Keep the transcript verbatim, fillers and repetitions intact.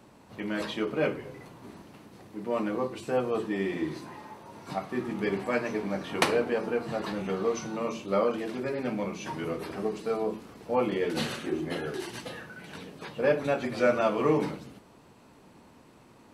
και με αξιοπρέπεια. Λοιπόν, εγώ πιστεύω ότι αυτή την περηφάνεια και την αξιοπρέπεια πρέπει να την εμπεδώσουμε ως λαός, γιατί δεν είναι μόνο συμπληρώτες. Εγώ πιστεύω όλοι οι Έλληνες και οι Ελληνίδες πρέπει να την ξαναβρούμε.